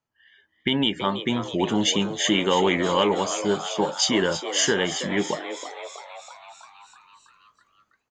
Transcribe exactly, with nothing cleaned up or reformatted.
宾利坊滨湖中心是一个位于俄罗斯索契的室内体育馆。